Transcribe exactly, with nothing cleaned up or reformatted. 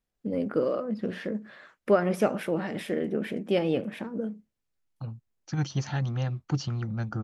那个就是不管是小说还是就是电影啥的。嗯，这个题材里面不仅有那个